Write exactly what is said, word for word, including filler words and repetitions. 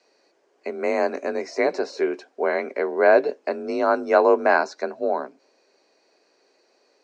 A man in a Santa suit wearing a red and neon yellow mask and horn.